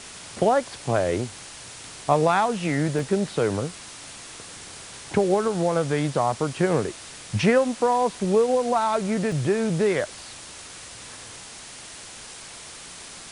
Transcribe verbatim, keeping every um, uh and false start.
FlexPay allows you, the consumer, to order one of these opportunities. Jim Frost will allow you to do this